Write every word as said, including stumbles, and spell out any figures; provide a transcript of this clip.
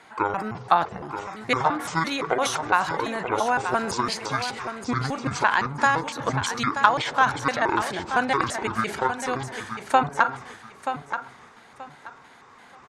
Ordnung. Wir haben für die Aussprache eine Dauer von sechzig Minuten vereinbart und die Aussprache wird eröffnet von der S P D-Fraktion vom Ab